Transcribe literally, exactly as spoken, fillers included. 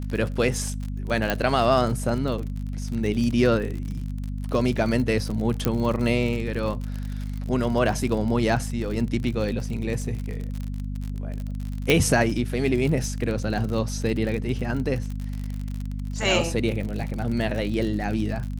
Pero después, bueno, la trama va avanzando, es un delirio de, y cómicamente eso, mucho humor negro, un humor así como muy ácido, bien típico de los ingleses, que bueno, esa y Family Business creo que son las dos series, la que te dije antes, sí. Las dos series que las que más me reí en la vida.